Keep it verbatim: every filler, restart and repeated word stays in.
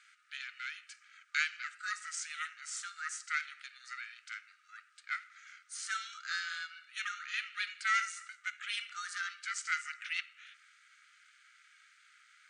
day and night. And of course the serum is so versatile, you can use it anytime you want. Yeah? So, um, you know, in winters, the cream goes on just as a cream.